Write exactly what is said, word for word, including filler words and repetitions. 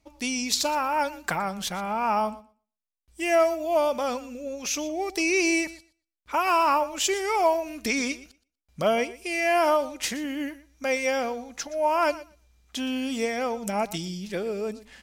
的山岗上，有我们无数的好兄弟，没有吃，没有穿，只有那敌人